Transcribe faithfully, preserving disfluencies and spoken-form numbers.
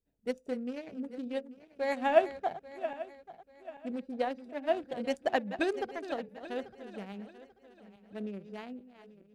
Des te meer moet je je verheugen. Je moet je juist verheugen. En des te uitbundiger zal je verheugd zijn wanneer zij